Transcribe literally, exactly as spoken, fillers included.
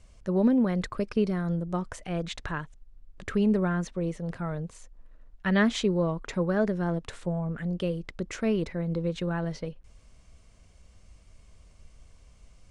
The woman went quickly down the box-edged path between the raspberries and currants, and as she walked, her well-developed form and gait betrayed her individuality.